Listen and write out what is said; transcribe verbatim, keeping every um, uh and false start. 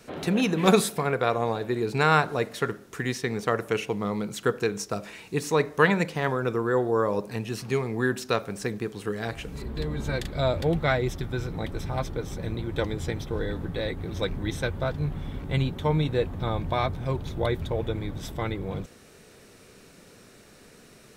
To me, the most fun about online video is not like sort of producing this artificial moment, scripted stuff. It's like bringing the camera into the real world and just doing weird stuff and seeing people's reactions. There was an uh, old guy I used to visit in like this hospice, and he would tell me the same story every day. It was like Reset Button, and he told me that um, Bob Hope's wife told him he was funny once.